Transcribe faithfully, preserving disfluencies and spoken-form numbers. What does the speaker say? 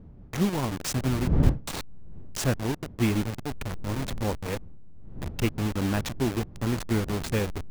Luang suddenly settled the invisible cat on his forehead, and taking the magical whip from his girdle, said,